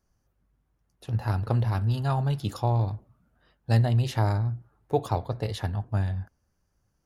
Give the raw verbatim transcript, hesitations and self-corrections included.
ฉันถามคำถามงี่เง่าไม่กี่ข้อ และในไม่ช้าพวกเขาก็เตะฉันออกมา